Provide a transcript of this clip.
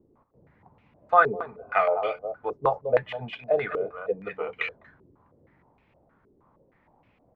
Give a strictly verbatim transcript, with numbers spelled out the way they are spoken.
Feynman, however, was not mentioned anywhere in the book.